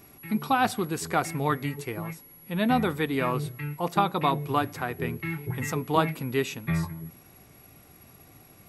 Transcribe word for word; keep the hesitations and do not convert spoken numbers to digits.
In class, we'll discuss more details, and in other videos, I'll talk about blood typing and some blood conditions.